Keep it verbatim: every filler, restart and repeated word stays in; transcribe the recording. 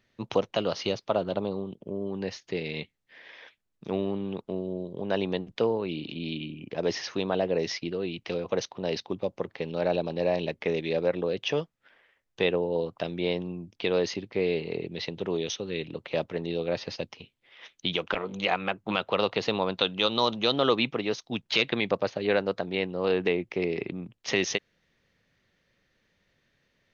en puerta lo hacías para darme un, un este, un, un, un alimento y, y a veces fui mal agradecido y te ofrezco una disculpa porque no era la manera en la que debía haberlo hecho, pero también quiero decir que me siento orgulloso de lo que he aprendido gracias a ti. Y yo creo, ya me, ac- me acuerdo que ese momento, yo no, yo no lo vi, pero yo escuché que mi papá estaba llorando también, ¿no? De que se, se